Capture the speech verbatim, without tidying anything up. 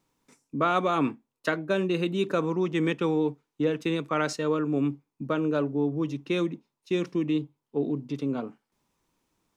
Baba am caggal nde heɗi kabaruji météo yaltini parasewal mum bangal gobuji kewɗi certuɗi o udditingal.